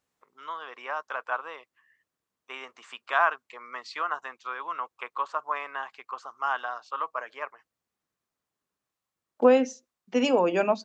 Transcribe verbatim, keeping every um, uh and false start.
Uno debería tratar de, de identificar qué mencionas dentro de uno, qué cosas buenas, qué cosas malas, solo para guiarme. Pues, te digo, yo no